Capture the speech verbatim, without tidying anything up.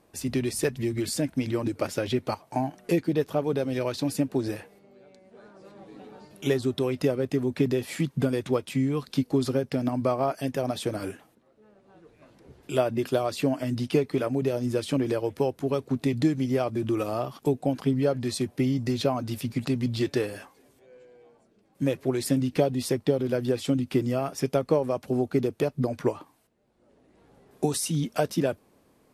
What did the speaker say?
cité de sept virgule cinq millions de passagers par an et que des travaux d'amélioration s'imposaient. Les autorités avaient évoqué des fuites dans les toitures qui causeraient un embarras international. La déclaration indiquait que la modernisation de l'aéroport pourrait coûter deux milliards de dollars aux contribuables de ce pays déjà en difficulté budgétaire. Mais pour le syndicat du secteur de l'aviation du Kenya, cet accord va provoquer des pertes d'emplois. Aussi a-t-il appelé